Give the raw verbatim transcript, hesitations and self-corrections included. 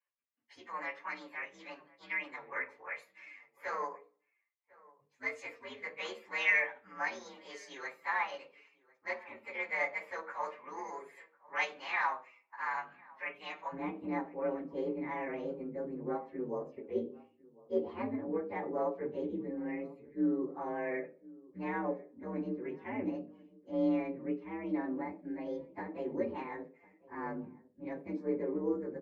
people in their twenties are even entering the workforce. So let's just leave the base layer money issue aside. Let's consider the, the so-called rules right now. Um, for example, maxing out four oh one Ks and I R As and building wealth through Wall Street. It hasn't worked out well for baby boomers who are now going into retirement and retiring on less than they thought they would have. Um, you know, essentially the rules of the